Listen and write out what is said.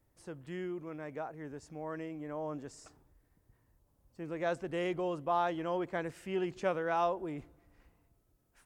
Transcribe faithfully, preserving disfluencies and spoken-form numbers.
subdued when I got here this morning, you know, and just seems like as the day goes by, you know, we kind of feel each other out. We